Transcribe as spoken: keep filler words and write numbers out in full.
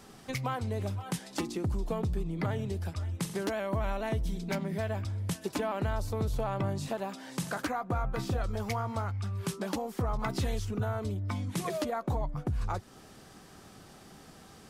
It's my nigga. Chichi cool company, my nigga. Me rare I like it, na me header. It's your now son so I'm on shudder. Kakraba be shirt me huama. Me home from my chain tsunami. If you are caught, I